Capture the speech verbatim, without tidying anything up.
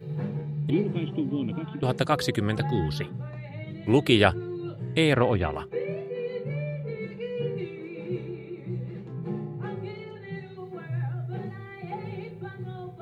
Julkaistu vuonna kaksituhattakaksikymmentäkuusi. Lukija Eero Ojala.